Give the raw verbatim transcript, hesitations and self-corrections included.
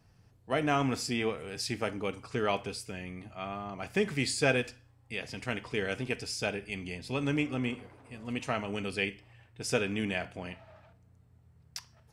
Right now I'm going to see see if I can go ahead and clear out this thing. Um, I think if you set it, yes, I'm trying to clear. I think you have to set it in game. So let, let me let me let me try my Windows eight to set a new nav point.